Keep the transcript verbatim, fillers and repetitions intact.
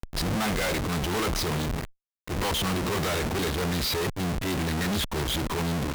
senza mancare con agevolazioni che possono ricordare quelle già messe in piedi negli anni scorsi con